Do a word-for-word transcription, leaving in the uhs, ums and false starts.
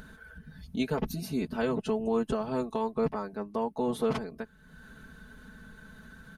以及支持體育總會在香港舉辦更多高水平的